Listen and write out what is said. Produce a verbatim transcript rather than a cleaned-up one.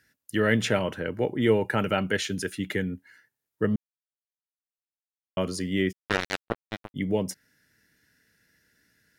your own childhood, what were your kind of ambitions, if you can remember as a youth you wanted?